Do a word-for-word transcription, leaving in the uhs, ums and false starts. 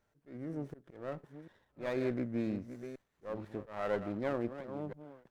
Não sei o que lá. E aí ele diz, Augusto Carrara diz, não, então